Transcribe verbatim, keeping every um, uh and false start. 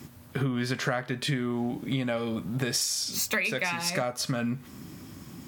who is attracted to, you know, this straight sexy guy. Scotsman.